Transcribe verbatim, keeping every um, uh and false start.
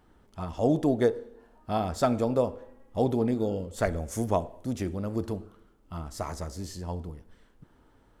啊，好多嘅啊生長到好多呢個豺狼虎豹都住過呢活動啊，殺殺死死好多人。